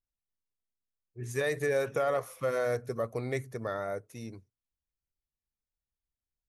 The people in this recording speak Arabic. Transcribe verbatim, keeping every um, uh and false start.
ازاي ت- تعرف آه، تبقى كونكت مع تيم؟